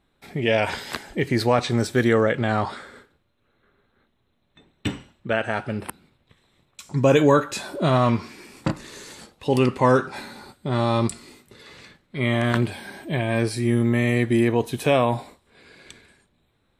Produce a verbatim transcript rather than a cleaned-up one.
Yeah, if he's watching this video right now, that happened. But it worked. Um, pulled it apart. Um, and as you may be able to tell,